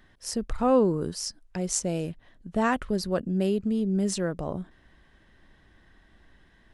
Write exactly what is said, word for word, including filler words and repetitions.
Suppose, I say, that was what made me miserable.